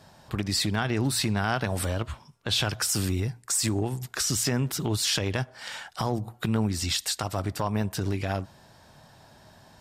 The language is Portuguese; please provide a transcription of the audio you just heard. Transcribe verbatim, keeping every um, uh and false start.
Por adicionar, elucinar é um verbo. Achar que se vê, que se ouve, que se sente ou se cheira algo que não existe. Estava habitualmente ligado